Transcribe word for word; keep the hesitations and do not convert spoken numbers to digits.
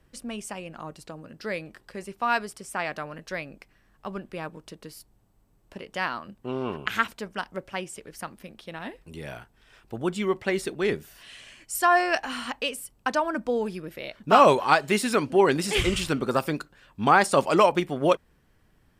Just me saying, oh, I just don't want to drink, because if I was to say I don't want to drink, I wouldn't be able to just put it down. Mm. I have to like replace it with something, you know? Yeah. But what do you replace it with? So uh, it's, I don't want to bore you with it. No, I, this isn't boring. This is interesting because I think myself, a lot of people, what